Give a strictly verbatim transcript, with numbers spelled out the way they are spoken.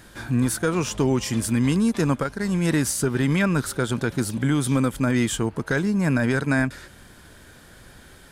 Не скажу, что очень знаменитый, но, по крайней мере, из современных, скажем так, из блюзменов новейшего поколения, наверное,